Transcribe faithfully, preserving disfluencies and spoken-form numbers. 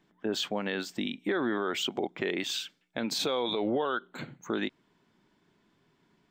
This one is the irreversible case. And so the work for the